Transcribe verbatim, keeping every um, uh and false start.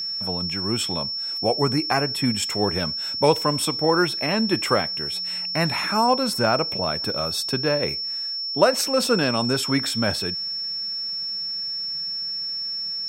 in Jerusalem? What were the attitudes toward him, both from supporters and detractors? And how does that apply to us today? Let's listen in on this week's message.